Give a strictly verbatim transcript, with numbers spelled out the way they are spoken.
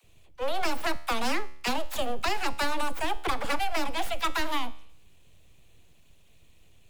मी माझा तणाव आणि चिंता हाताळण्याचे प्रभावी मार्ग शिकत आहे.